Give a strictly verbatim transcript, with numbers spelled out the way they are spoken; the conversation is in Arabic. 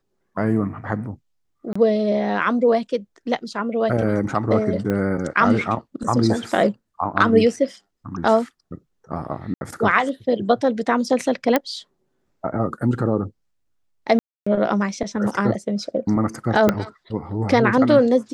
ايوه بحبه. وعمرو واكد، لا مش عمرو واكد. آه مش عمرو آه واكد، آه عمرو، عارف عم- بس عمرو مش عارفه. يوسف. ايوه عم- عمرو عمرو يوسف. يوسف. عمرو اه. يوسف. اه اه أنا افتكرت. وعارف البطل بتاع مسلسل كلبش؟ آه آه، امير كرارة. اه معلش عشان نوقع على افتكرت. الاسامي شويه. ما انا افتكرت، اه لا هو هو هو, كان هو عنده فعلا. الناس